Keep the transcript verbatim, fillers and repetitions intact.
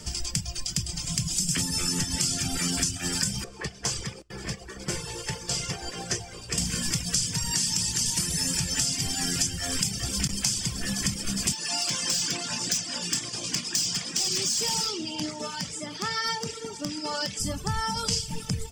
Show me what to have and what to hold.